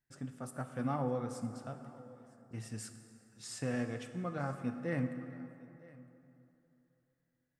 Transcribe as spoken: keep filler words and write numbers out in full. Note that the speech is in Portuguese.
que ele faz café na hora, assim, sabe? Esses sério, é tipo uma garrafinha térmica.